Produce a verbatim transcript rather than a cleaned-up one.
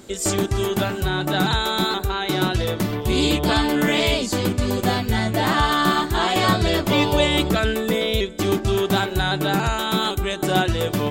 Raise you to another higher level. He can raise you to another higher level. He can lift you to another greater level.